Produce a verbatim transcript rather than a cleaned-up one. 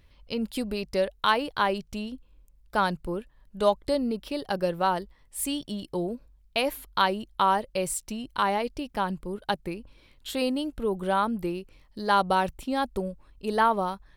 incubator I I T Kanpur, doctor Nikhil Agarwal, CEO, F I R S T I I T Kanpur ਅਤੇ training programme ਦੇ ਲਾਭਾਰਥੀਆਂ ਤੋਂ ਇਲਾਵਾ